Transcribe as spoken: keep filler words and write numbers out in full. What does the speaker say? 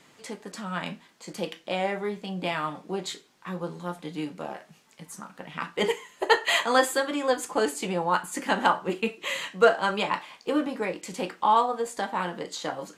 took the time to take everything down, which I would love to do, but it's not going to happen unless somebody lives close to me and wants to come help me. But um, yeah, it would be great to take all of this stuff out of its shelves